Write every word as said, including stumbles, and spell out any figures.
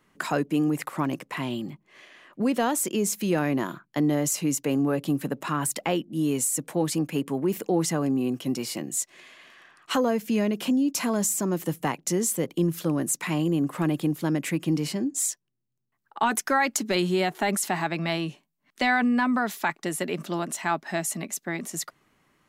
coping with chronic pain. With us is Fiona, a nurse who's been working for the past eight years supporting people with autoimmune conditions. Hello, Fiona. Can you tell us some of the factors that influence pain in chronic inflammatory conditions? Oh, it's great to be here. Thanks for having me. There are a number of factors that influence how a person experiences